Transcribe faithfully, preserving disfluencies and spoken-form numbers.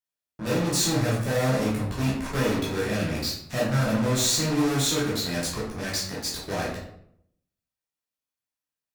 They would soon have fallen a complete prey to their enemies, had not a most singular circumstance put the Mexicans to flight.